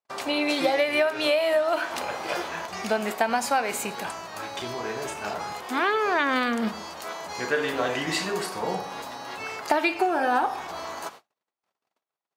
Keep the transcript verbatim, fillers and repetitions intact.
Mimi ya le dio miedo. ¿Dónde está más suavecito? Ay, qué morena está. Mmm. ¿Qué tal, Libby? A Libby sí le gustó. Está rico, ¿verdad?